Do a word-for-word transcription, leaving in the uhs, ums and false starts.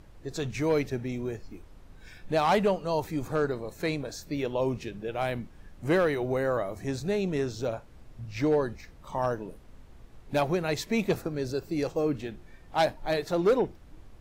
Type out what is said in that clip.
It's a joy to be with you. Now, I don't know if you've heard of a famous theologian that I'm very aware of. His name is uh, George Carlin. Now, when I speak of him as a theologian, I, I, it's a little